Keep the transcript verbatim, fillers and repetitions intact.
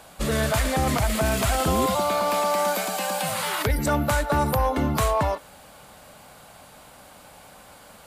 Về anh em bạn bè đã nói vì trong tay ta không